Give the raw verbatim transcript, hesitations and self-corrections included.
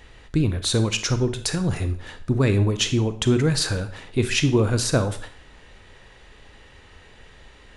being at so much trouble to tell him the way in which he ought to address her if she were herself